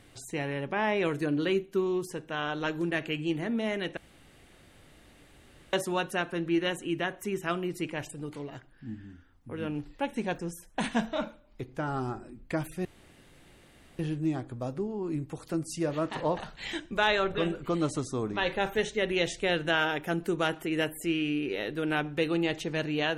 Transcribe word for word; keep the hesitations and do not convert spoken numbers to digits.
Zer ere bai, ordeon leituz eta lagunak egin hemen, eta ez WhatsAppen bidez idatziz haunitz ikasten dutola. Mm-hmm. Ordeon, praktikatuz. Eta kafe esneak badu importantzia bat hor? Bai, ordeon. Kondazoz hori. Bai, kafe esneari esker da kantu bat idatzi duna Begoña Etxeberria,